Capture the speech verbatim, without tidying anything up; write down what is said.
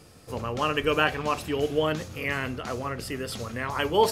I wanted to go back and watch the old one, and I wanted to see this one. Now, I will